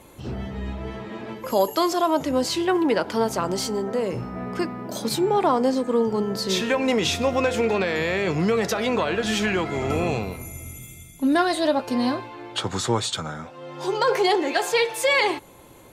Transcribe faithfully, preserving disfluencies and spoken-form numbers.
그 어떤 사람한테만 신령님이 나타나지 않으시는데 그게 거짓말을 안 해서 그런 건지. 신령님이 신호 보내준 거네. 운명의 짝인 거 알려주시려고. 운명의 수레바퀴네요? 저 무서워하시잖아요. 엄만 그냥 내가 싫지?